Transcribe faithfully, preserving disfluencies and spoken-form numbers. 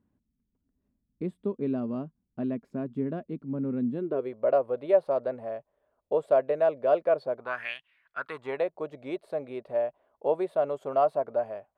ਇਸ ਤੋਂ ਇਲਾਵਾ ਅਲੈਕਸਾ ਜਿਹੜਾ ਇੱਕ ਮਨੋਰੰਜਨ ਦਾ ਵੀ ਬੜਾ ਵਧੀਆ ਸਾਧਨ ਹੈ, ਉਹ ਸਾਡੇ ਨਾਲ ਗੱਲ ਕਰ ਸਕਦਾ ਹੈ ਅਤੇ ਜਿਹੜੇ ਕੁਝ ਗੀਤ ਸੰਗੀਤ ਹੈ ਉਹ ਵੀ ਸਾਨੂੰ ਸੁਣਾ ਸਕਦਾ ਹੈ।